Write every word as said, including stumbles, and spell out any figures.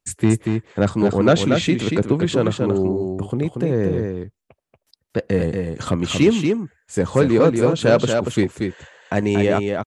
אנחנו עונה שלישית, וכתוב לי שאנחנו תוכנית חמישים, זה יכול להיות, זה שהיה בשקופית. אני